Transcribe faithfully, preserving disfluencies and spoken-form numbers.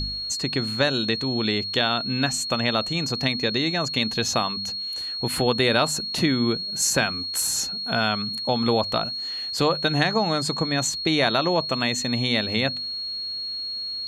tycker väldigt olika nästan hela tiden, så tänkte jag det är ganska intressant att få deras two cents um, om låtar. Så den här gången så kommer jag spela låtarna i sin helhet